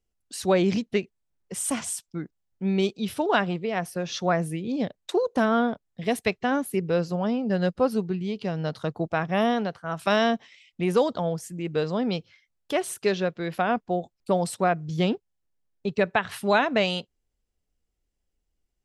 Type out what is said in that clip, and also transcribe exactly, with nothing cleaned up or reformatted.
soient irrités. Ça se peut. Mais il faut arriver à se choisir tout en respectant ses besoins, de ne pas oublier que notre coparent, notre enfant, les autres ont aussi des besoins, mais qu'est-ce que je peux faire pour qu'on soit bien et que parfois, ben